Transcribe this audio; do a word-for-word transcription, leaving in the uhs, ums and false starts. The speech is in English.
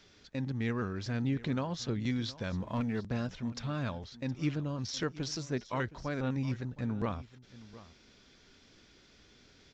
and mirrors, and you can also use them on your bathroom tiles and even on surfaces that are quite uneven and rough.